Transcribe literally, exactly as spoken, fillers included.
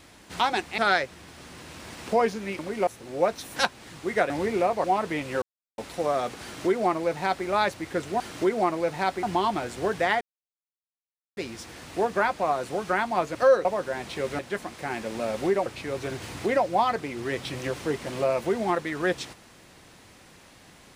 I'm an anti-poisoning. We love what's we got, and we love our want to be in your club. We want to live happy lives because we're, we want to live happy. We're mamas, we're daddies, we're grandpas, we're grandmas, and earth. Love our grandchildren. A different kind of love. We don't our children. We don't want to be rich in your freaking love. We want to be rich.